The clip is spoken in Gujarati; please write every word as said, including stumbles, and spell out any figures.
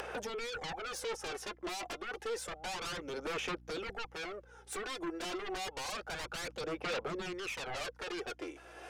જૂને ઓગણીસો સડસઠ માં અદુર્થી સુબ્બારાવ નિર્દેશિત તેલુગુ ફિલ્મ સુડીગુંડાલુમાં બાળ કલાકાર તરીકે અભિનયની શરૂઆત કરી હતી.